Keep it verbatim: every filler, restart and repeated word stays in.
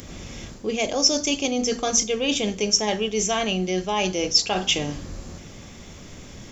We had also taken into consideration things like redesigning the viaduct structure.